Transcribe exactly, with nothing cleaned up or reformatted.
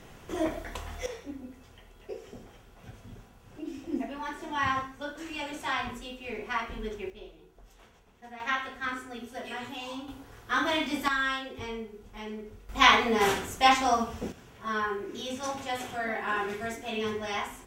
Every once in a while, look to the other side and see if you're happy with your painting. Because I have to constantly flip my painting. I'm going to design and, and patent a special um, easel just for uh, reverse painting on glass.